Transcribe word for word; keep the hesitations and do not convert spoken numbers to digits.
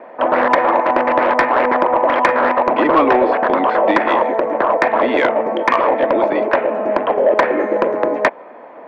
geberlos punkt de. Wir machen die Musik.